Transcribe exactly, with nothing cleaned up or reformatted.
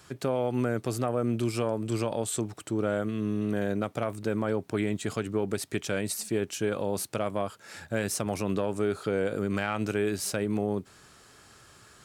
To poznałem dużo, dużo osób, które naprawdę mają pojęcie choćby o bezpieczeństwie, czy o sprawach samorządowych, meandry Sejmu.